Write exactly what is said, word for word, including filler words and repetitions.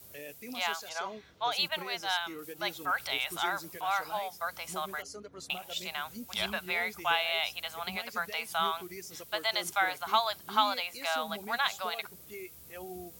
É, tem uma yeah, associação you know? Well, even with um, like birthdays, our, our whole birthday celebration changed, you know? We keep it very quiet, he doesn't want to hear the birthday song. But then as far as the hol holidays go, like, we're not going to